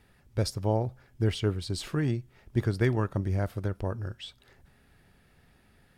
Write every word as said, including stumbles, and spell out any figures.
Best of all, their service is free because they work on behalf of their partners.